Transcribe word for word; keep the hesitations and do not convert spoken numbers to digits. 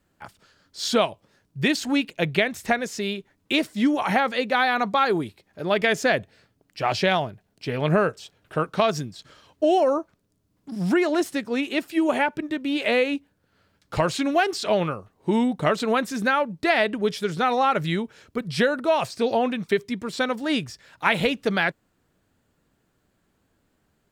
So this week against Tennessee, if you have a guy on a bye week, and like I said, Josh Allen, Jalen Hurts, Kirk Cousins, or realistically, if you happen to be a Carson Wentz owner, who Carson Wentz is now dead, which there's not a lot of you, but Jared Goff still owned in fifty percent of leagues. I hate the match.